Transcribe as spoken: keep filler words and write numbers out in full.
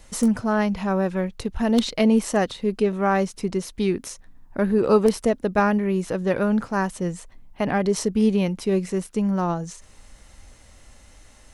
disinclined, however, to punish any such who give rise to disputes, or who overstep the boundaries of their own classes and are disobedient to existing laws.